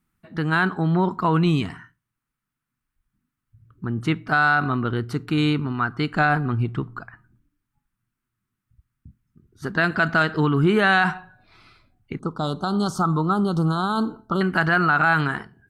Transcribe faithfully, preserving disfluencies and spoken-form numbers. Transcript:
dengan umur kauniyah. Mencipta, memberi rezeki, mematikan, menghidupkan. Sedangkan tauhid uluhiyah itu kaitannya, sambungannya dengan perintah dan larangan.